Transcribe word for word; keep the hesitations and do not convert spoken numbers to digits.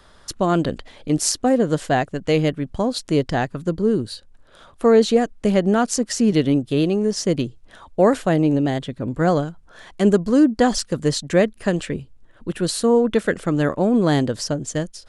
despondent, in spite of the fact that they had repulsed the attack of the Blues. For as yet they had not succeeded in gaining the city, or finding the magic umbrella, and the blue dusk of this dread country, which was so different from their own land of sunsets,